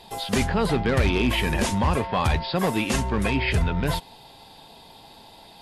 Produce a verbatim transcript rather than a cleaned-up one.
Because a variation has modified some of the information the miss